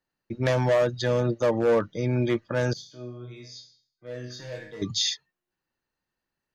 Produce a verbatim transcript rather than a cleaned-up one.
His nickname was Jones the Vote in reference to his Welsh heritage.